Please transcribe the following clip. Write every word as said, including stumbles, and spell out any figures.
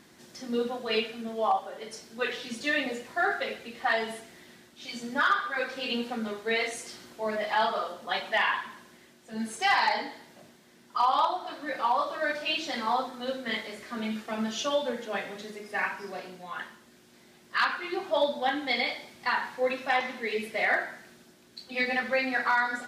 to move away from the wall. But it's, what she's doing is perfect because she's not rotating from the wrist or the elbow like that. So instead, all of the, all of the rotation, all of the movement is coming from the shoulder joint, which is exactly what you want. After you hold one minute at forty-five degrees there, you're going to bring your arms